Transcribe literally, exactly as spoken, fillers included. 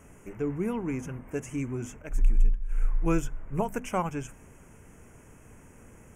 The real reason that he was executed was not the charges